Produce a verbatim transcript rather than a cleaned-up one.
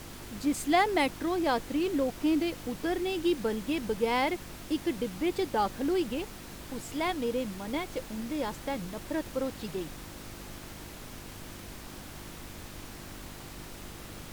जिसलै मैट्रो यात्री लोकें दे उतरने गी बलगे बगैर इक डिब्बे च दाखल होई गे उसलै मेरे मनै च उं'दे आस्तै नफरत भरोची गेई।